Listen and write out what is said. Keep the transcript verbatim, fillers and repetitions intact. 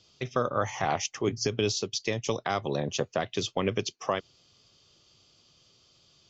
cipher or hash to exhibit a substantial avalanche effect as one of its primary